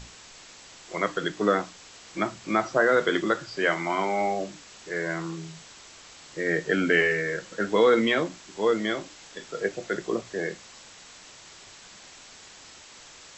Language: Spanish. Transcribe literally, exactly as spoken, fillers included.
una película, una, una saga de películas que se llamó eh, eh, el de El juego del miedo, el juego del miedo, esta- estas películas que